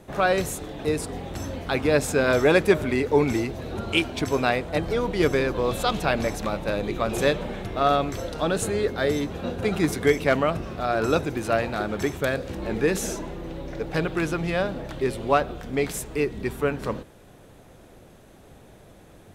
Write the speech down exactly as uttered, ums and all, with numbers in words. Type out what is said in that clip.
Price is, I guess, uh, relatively only eight nine nine nine, and it will be available sometime next month, uh, Nikon said. Um, honestly, I think it's a great camera. Uh, I love the design, I'm a big fan, and this, the Pentaprism here, is what makes it different from